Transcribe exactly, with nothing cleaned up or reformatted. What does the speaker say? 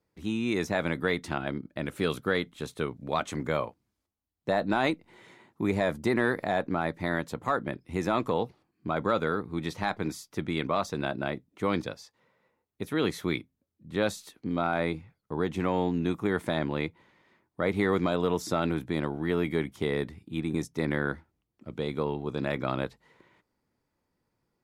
He is having a great time, and it feels great just to watch him go. That night, we have dinner at my parents' apartment. His uncle, my brother, who just happens to be in Boston that night, joins us. It's really sweet. Just my original nuclear family, right here with my little son who's being a really good kid, eating his dinner, a bagel with an egg on it.